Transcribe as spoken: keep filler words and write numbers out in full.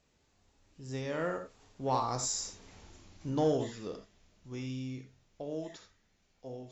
There was noise way out of